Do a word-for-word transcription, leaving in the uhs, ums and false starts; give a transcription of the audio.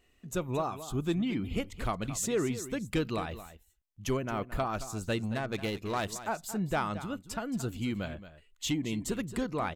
of laughs with the new hit comedy series, The Good Life. Join our cast as they navigate life's ups and downs with tons of humor. Tune in to The Good Life